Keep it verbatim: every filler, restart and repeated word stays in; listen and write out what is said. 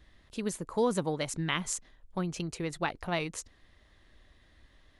He was the cause of all this mess, pointing to his wet clothes.